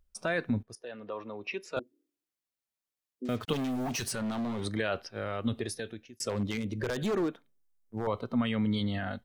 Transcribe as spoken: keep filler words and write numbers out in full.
ставит, мы постоянно должны учиться. Кто не учится, на мой взгляд, ну, перестает учиться, он деградирует. Вот, это мое мнение.